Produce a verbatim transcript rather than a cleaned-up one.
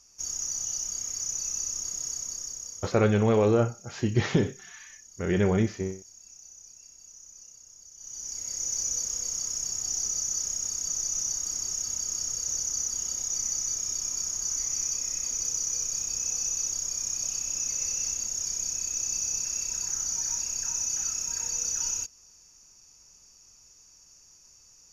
pasar año nuevo allá, así que me viene buenísimo.